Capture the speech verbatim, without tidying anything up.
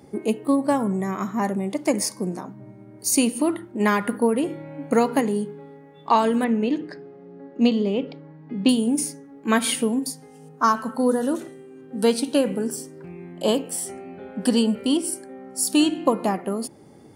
ఎక్కువగా ఉన్న ఆహారం ఏంటో తెలుసుకుందాం. సీ ఫుడ్, నాటుకోడి, broccoli, almond milk, millet, beans, mushrooms, ఆకుకూరలు, vegetables, eggs, green peas, sweet potatoes,